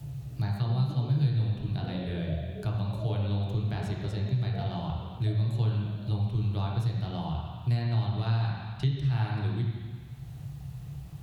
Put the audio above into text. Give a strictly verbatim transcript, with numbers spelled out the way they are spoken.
หมายความว่าเขาไม่เคยลงทุนอะไรเลยกับบางคนลงทุน แปดสิบเปอร์เซ็นต์ ขึ้นไปตลอดหรือบางคนลงทุน หนึ่งร้อยเปอร์เซ็นต์ ตลอดแน่นอนว่าทิศทางหรือ